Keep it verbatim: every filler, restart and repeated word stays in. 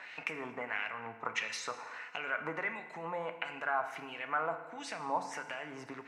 anche del denaro nel processo. Allora, vedremo come andrà a finire, ma l'accusa mossa dagli sviluppatori